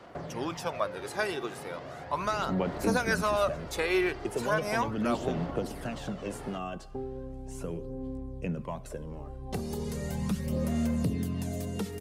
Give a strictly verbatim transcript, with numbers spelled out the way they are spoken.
좋은 추억 만들기. 사연 읽어주세요. 엄마, 세상에서 제일 사랑해요? 라고. Because fashion is not so in the box anymore.